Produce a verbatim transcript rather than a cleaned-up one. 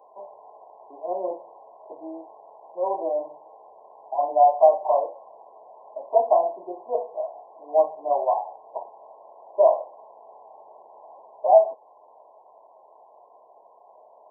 The image to be filled in on the outside part, and sometimes he gets this there. He wants to know why. So, that's